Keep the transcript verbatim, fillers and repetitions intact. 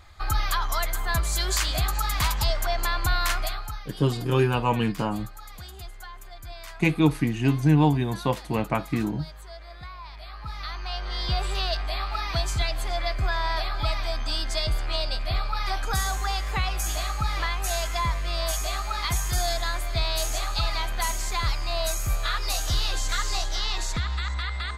Aqueles de realidade aumentada. O que é que eu fiz? Eu desenvolvi um software para aquilo.